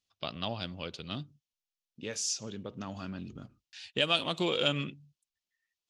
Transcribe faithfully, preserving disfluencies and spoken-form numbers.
Bad Nauheim heute, ne? Yes, heute in Bad Nauheim, mein Lieber. Ja, Marco, ähm,